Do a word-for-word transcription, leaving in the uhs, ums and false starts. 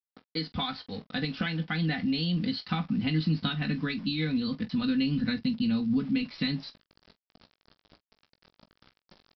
is possible. I think trying to find that name is tough. I mean, Henderson's not had a great year, and you look at some other names that I think, you know, would make sense.